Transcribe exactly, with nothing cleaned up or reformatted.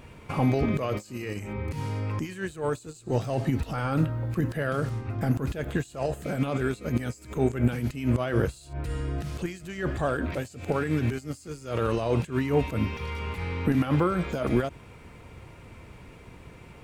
humboldt dot c a. These resources will help you plan, prepare, and protect yourself and others against the COVID nineteen virus. Please do your part by supporting the businesses that are allowed to reopen. Remember that